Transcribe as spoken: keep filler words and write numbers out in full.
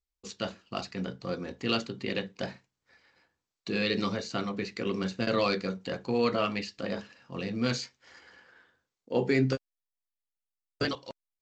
laskentatoimeen tilastotiedettä. Töiden ohessa olen opiskellut myös vero-oikeutta ja koodaamista ja olin myös opintojen